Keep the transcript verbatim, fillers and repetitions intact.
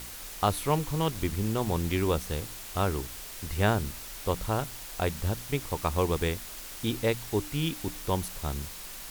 আশ্ৰমখনত বিভিন্ন মন্দিৰো আছে আৰু ধ্যান তথা আধ্যাত্মিক সকাহৰ বাবে ই এক অতি উত্তম স্থান।